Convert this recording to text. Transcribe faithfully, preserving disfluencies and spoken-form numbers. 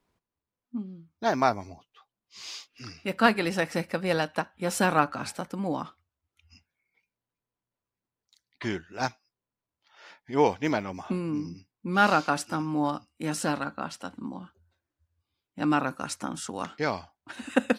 Mm. Näin maailma muuttuu. Mm. Ja kaiken lisäksi ehkä vielä, että ja sä rakastat mua. Kyllä. Joo, nimenomaan. Mm. Mm. Mä rakastan mua ja sä rakastat mua. Ja mä rakastan sua. Joo.